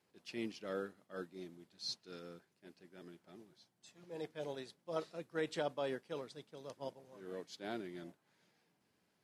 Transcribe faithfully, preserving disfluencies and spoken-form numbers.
it changed our, our game. We just uh, can't take that many penalties. Too many penalties, but a great job by your killers. They killed off all but one. They were outstanding, and